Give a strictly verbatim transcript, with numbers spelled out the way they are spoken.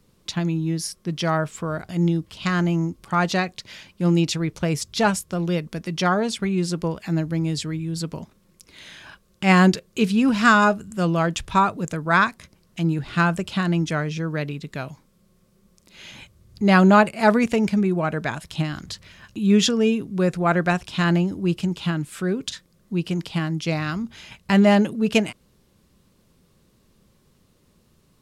Time you use the jar for a new canning project, you'll need to replace just the lid, but the jar is reusable and the ring is reusable. And if you have the large pot with a rack and you have the canning jars, you're ready to go. Now, not everything can be water bath canned. Usually with water bath canning, we can can fruit, we can can jam, and then we can